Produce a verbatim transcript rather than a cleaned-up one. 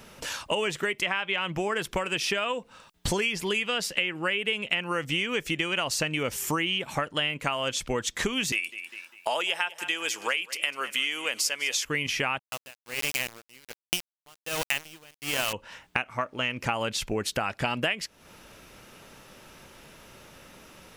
Always great to have you on board as part of the show. Please leave us a rating and review. If you do it, I'll send you a free Heartland College Sports koozie. All you have to do is rate and review and send me a screenshot of that rating and review to Pete Mundo, M U N D O, at heartland college sports dot com. Thanks.